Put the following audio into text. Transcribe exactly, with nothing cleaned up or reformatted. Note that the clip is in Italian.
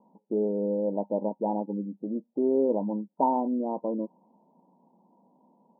che la terra piana come dicevi te, la montagna, poi non